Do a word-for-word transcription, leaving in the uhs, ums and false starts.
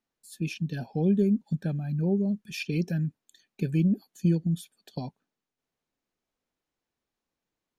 Zwischen der Holding und der Mainova besteht ein Gewinnabführungsvertrag.